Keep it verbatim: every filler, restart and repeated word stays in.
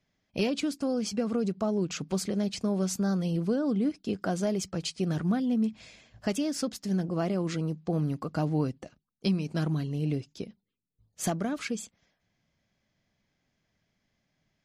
Я чувствовала себя вроде получше. После ночного сна на ИВЛ легкие казались почти нормальными, хотя я, собственно говоря, уже не помню, каково это — иметь нормальные легкие. Собравшись,